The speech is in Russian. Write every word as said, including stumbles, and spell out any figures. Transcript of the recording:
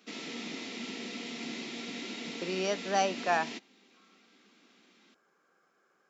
привет зайка